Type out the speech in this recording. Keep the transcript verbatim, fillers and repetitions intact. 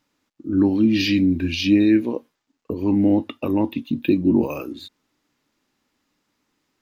L'origine de Gièvre remonte à l'Antiquité gauloise.